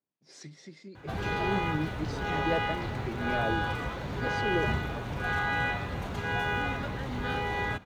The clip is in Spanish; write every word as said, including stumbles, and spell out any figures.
Sí, sí, sí, es que tiene es una idea tan genial. No solo